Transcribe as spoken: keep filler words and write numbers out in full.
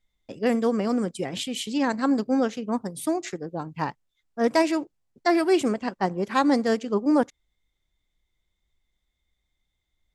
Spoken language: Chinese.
每个人都没有那么卷，是实际上他们的工作是一种很松弛的状态。呃，但是但是为什么他感觉他们的这个工作